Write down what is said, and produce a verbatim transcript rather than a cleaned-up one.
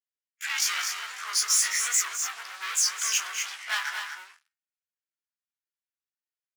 Plusieurs hypothèses sont aujourd'hui par